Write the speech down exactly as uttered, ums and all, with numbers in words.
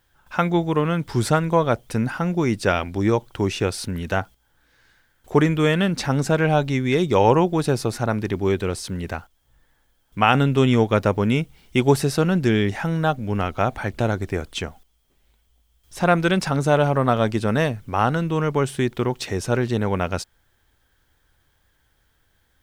한국으로는 부산과 같은 항구이자 무역 도시였습니다. 고린도에는 장사를 하기 위해 여러 곳에서 사람들이 모여들었습니다. 많은 돈이 오가다 보니 이곳에서는 늘 향락 문화가 발달하게 되었죠. 사람들은 장사를 하러 나가기 전에 많은 돈을 벌 수 있도록 제사를 지내고 나갔습니다.